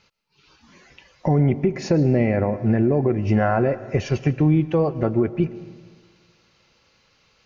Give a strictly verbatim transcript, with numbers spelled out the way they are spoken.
Ogni pixel nero nel logo originale è sostituito da due pixel